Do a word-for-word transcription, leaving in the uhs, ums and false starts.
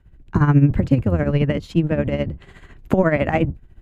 um, particularly that she voted for it. I